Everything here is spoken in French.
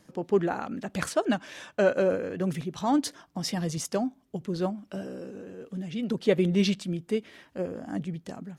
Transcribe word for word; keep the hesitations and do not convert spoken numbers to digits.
À propos de la, de la personne, euh, euh, donc Willy Brandt, ancien résistant, opposant euh, au nazisme, donc il y avait une légitimité euh, indubitable.